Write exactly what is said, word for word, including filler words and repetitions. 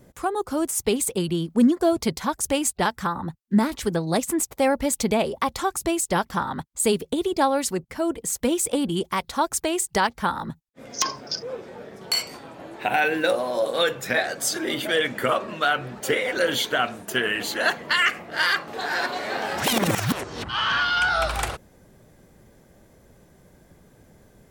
Promo code space eighty when you go to Talkspace dot com. Match with a licensed therapist today at Talkspace dot com. Save eighty dollars with code space eighty at Talkspace dot com. Hallo und herzlich willkommen am Telestammtisch.